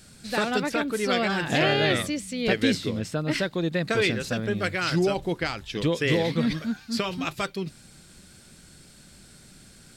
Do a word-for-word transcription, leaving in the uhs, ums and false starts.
fatto un sacco di vacanze, eh, eh, sì, sì, tantissimo, è stato un sacco di tempo. Capito, senza sempre in vacanza. Gioco calcio, Gio- sì. Gioco. Insomma, ha fatto un